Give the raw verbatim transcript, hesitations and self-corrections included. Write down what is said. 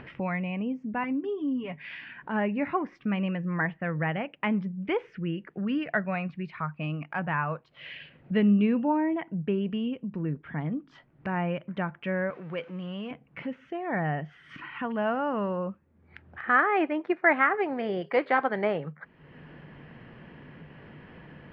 for Nannies by me, uh, your host. My name is Martha Reddick, and this week we are going to be talking about The Newborn Baby Blueprint by Doctor Whitney Caceres. Hello. Hi, thank you for having me. Good job on the name.